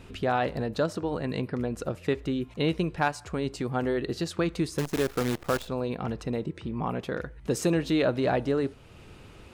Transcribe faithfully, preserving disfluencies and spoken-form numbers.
P I and adjustable in increments of fifty. Anything past twenty-two hundred is just way too sensitive for me personally on a ten eighty p monitor. The synergy of the ideally